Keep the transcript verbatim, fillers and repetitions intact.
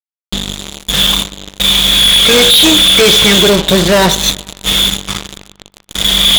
Включи песню группы ЗАЗ.